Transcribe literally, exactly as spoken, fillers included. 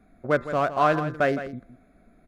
website island vape